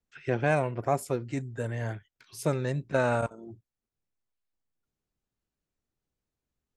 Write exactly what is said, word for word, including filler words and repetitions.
هي فعلا بتعصب جدا يعني، خصوصا ان انت.